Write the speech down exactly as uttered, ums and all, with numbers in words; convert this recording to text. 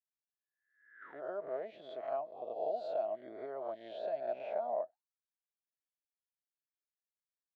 Your vibrations account for the full sound you hear when you sing in the shower.